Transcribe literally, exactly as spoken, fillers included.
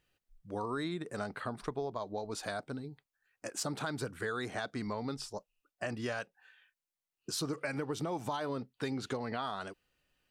worried and uncomfortable about what was happening, sometimes at very happy moments, and yet, so there, and there was no violent things going on.